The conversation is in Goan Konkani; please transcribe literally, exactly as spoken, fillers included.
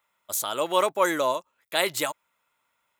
मसालो बरो पडलो काय जेवण